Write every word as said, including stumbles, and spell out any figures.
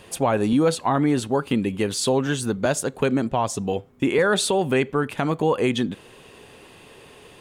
That's why the U S Army is working to give soldiers the best equipment possible. The aerosol vapor chemical agent